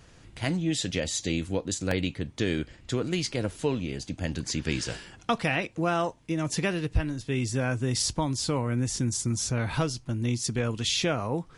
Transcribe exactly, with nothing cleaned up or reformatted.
Can you suggest, Steve, what this lady could do to at least get a full year's dependency visa? OK, well, you know, to get a dependence visa, the sponsor, in this instance her husband, needs to be able to show